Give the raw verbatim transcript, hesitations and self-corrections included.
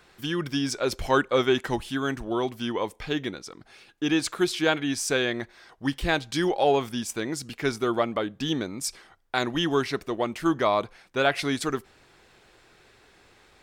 viewed these as part of a coherent worldview of paganism. It is Christianity saying, we can't do all of these things because they're run by demons, and we worship the one true God, that actually sort of